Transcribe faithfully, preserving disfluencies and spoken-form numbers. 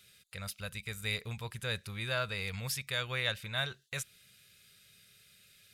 que nos platiques de un poquito de tu vida de música, güey. Al final es